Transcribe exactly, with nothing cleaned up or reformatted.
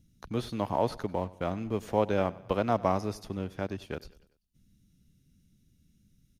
müssen noch ausgebaut werden, bevor der Brenner-Basistunnel fertig wird.